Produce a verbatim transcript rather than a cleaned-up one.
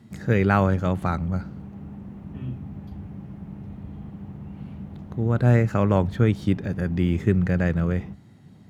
เคยเล่าให้เขาฟังปะกูว่าถ้าให้เขาลองช่วยคิดอาจจะดีขึ้นก็ได้นะเว้ย